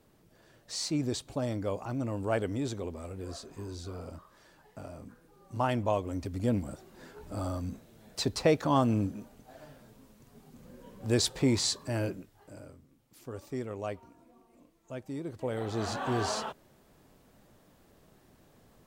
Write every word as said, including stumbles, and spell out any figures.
see this play and go, I'm going to write a musical about it is, is uh, uh, mind-boggling to begin with. Um, to take on this piece and, uh, for a theater like, like the Utica Players is, is